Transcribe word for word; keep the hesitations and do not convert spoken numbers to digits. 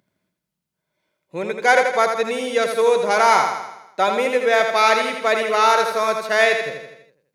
हुनकर पत्नी यशोधरा तमिल व्यापारी परिवारसँ छथि।